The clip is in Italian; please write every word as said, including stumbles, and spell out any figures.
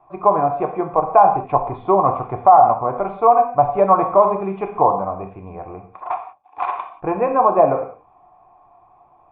di come non sia più importante ciò che sono, ciò che fanno come persone, ma siano le cose che li circondano a definirli. Prendendo a modello